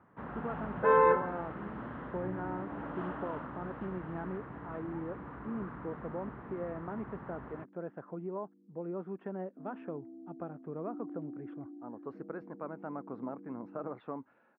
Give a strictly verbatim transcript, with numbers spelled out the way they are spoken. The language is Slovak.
Di ko akan sa spojená s týmito pamätnými dňami aj iným spôsobom. Tie manifestácie, na ktoré sa chodilo, boli ozvučené vašou aparatúrou. Ako k tomu prišlo? Áno, to si presne pamätám, ako s Martinom Sarvašom